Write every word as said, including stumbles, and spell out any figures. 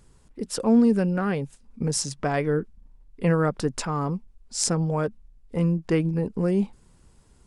"It's only the ninth, Missus Baggert," interrupted Tom, somewhat indignantly.